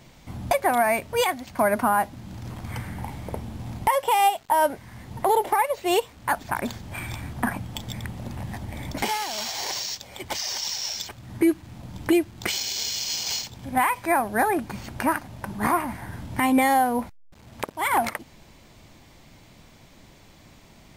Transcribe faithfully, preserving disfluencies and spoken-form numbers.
It's alright. We have this porta pot. Okay, um, a little privacy. Oh, sorry. Okay. So. Boop, boop. That girl really just got a bladder. I know. Wow.